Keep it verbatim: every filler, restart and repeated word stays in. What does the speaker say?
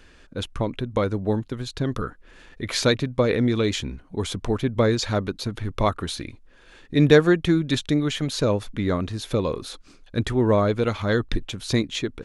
as prompted by the warmth of his temper, excited by emulation, or supported by his habits of hypocrisy, endeavoured to distinguish himself beyond his fellows, and to arrive at a higher pitch of saintship